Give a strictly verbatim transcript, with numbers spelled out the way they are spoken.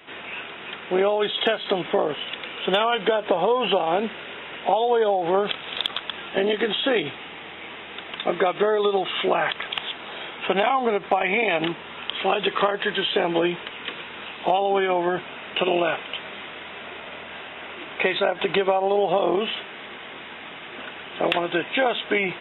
We always test them first. So now I've got the hose on all the way over, and you can see I've got very little slack. So now I'm going to, by hand, slide the cartridge assembly all the way over to the left. In case I have to give out a little hose, I want it to just be